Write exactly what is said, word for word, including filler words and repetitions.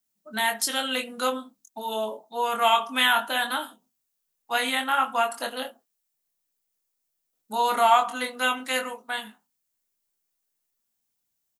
Natural लिंगम वो वो rock में आता है ना, वही है ना आप बात कर रहे हैं? वो रॉक लिंगम के रूप में